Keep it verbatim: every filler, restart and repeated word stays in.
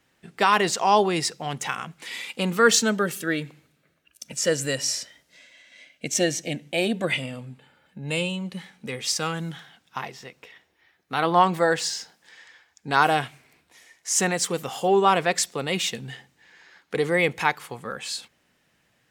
God is always on time. In verse number three, it says this. It says, and Abraham named their son Isaac. Not a long verse, not a sentence with a whole lot of explanation, but a very impactful verse.